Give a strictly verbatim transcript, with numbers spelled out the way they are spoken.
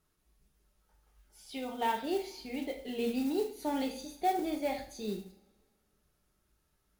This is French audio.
Sur la rive sud, les limites sont les systèmes désertiques.